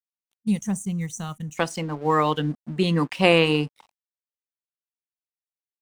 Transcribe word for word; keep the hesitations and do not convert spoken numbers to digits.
you know, trusting yourself and trusting the world and being okay